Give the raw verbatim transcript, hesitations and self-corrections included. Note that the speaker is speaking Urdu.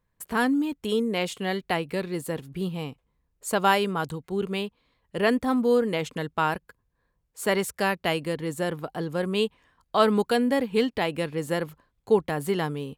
راجستھان میں تین نیشنل ٹائیگر ریزرو بھی ہیں سوائی مادھوپور میں Ranthambore national park, Sariska tiger reserve Alwar میں اور مکندر ہل ٹائیگر ریزرو کوٹا ضلع میں۔